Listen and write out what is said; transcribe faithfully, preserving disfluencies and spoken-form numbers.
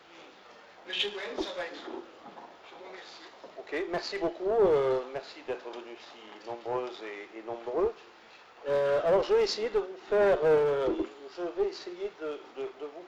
Monsieur Gwen, ça va être. Je vous remercie. Ok, merci beaucoup. Euh, merci d'être venus si nombreuses et, et nombreux. Euh, alors je vais essayer de vous faire, euh, je vais essayer de, de, de vous